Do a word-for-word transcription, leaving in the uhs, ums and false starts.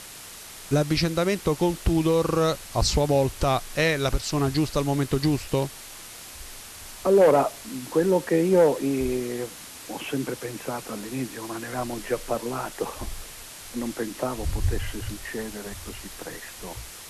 L'avvicendamento con Tudor a sua volta è la persona giusta al momento giusto? Allora, quello che io eh, ho sempre pensato all'inizio, ma ne avevamo già parlato, non pensavo potesse succedere così presto.